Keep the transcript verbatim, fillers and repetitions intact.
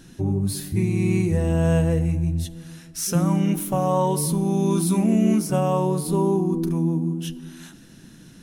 Os fiéis são falsos uns aos outros,